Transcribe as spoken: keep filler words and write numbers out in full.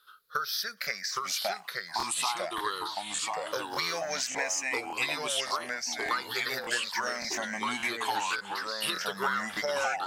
Her suitcase Her was suitcase on the side of the road. On the side of the road. A wheel was missing. A wheel was missing. Like it had been drawn from a moving car. Hit the ground hard.